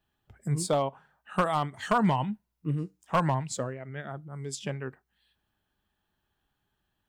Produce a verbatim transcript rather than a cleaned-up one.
And mm-hmm. so her um her mom, mm-hmm. her mom, sorry, I, I, I misgendered.